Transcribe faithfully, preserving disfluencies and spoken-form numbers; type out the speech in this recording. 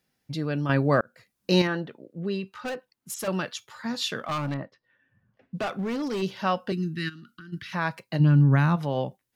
doing my work. And we put so much pressure on it, but really helping them unpack and unravel